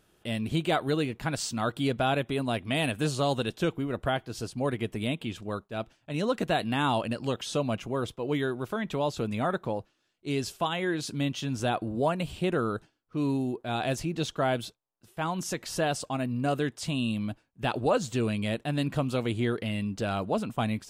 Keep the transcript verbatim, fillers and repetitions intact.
And he got really kind of snarky about it, being like, man, if this is all that it took, we would have practiced this more to get the Yankees worked up. And you look at that now, and it looks so much worse. But what you're referring to also in the article is Fiers mentions that one hitter who, uh, as he describes, found success on another team that was doing it and then comes over here and uh, wasn't finding